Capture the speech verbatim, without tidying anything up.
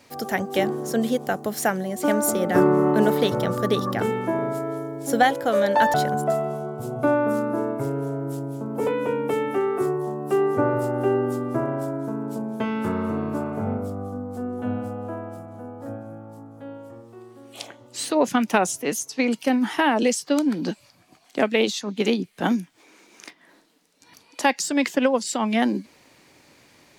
Eftertanke som du hittar på församlingens hemsida under fliken predikan. Så välkommen att tjänst. Så fantastiskt. Vilken härlig stund. Jag blir så gripen. Tack så mycket för lovsången.